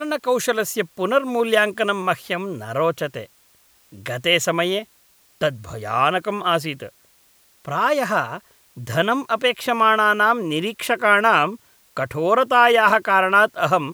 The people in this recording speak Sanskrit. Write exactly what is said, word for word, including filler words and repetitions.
चालनकौशलस्य पुनर्मूल्याङ्कनं मह्यं न रोचते। गते समये तत् भयानकम् आसीत्। प्रायः धनम् अपेक्षमाणानां निरीक्षकाणां कठोरतायाः कारणात् अहं